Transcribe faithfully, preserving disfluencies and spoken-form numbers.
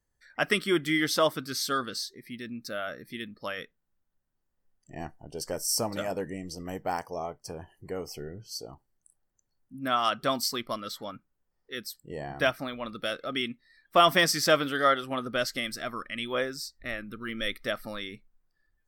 I think you would do yourself a disservice if you didn't uh, if you didn't play it. Yeah, I've just got so many so. other games in my backlog to go through, so. Nah, don't sleep on this one. It's yeah. definitely one of the best. I mean, Final Fantasy seven's regarded as one of the best games ever anyways, and the remake definitely